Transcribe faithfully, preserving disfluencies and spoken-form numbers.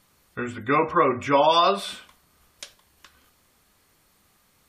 There's the GoPro Jaws.